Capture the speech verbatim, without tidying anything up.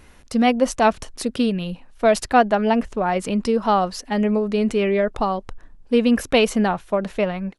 To make the stuffed zucchini, first cut them lengthwise in two halves and remove the interior pulp, leaving space enough for the filling.